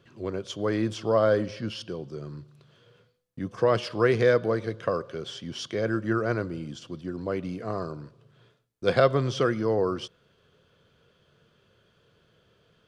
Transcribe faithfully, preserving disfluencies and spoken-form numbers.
When its waves rise, you still them. You crushed Rahab like a carcass. You scattered your enemies with your mighty arm. The heavens are yours.